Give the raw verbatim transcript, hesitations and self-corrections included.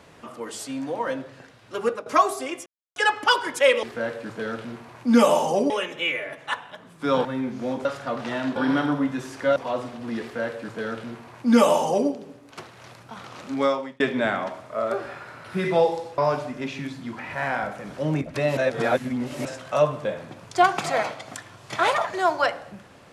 for Seymour and with the proceeds, get a poker table. In fact, your therapy? No! In here. Phil, won't test how gambling. Remember we discussed positively affect your therapy? No! Well, we did now. Uh, people acknowledge the issues you have, and only then evaluate of them. Doctor, I don't know what